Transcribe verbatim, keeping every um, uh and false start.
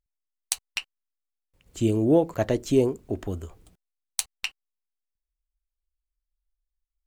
Chieng' wuok kata chieng' opodho.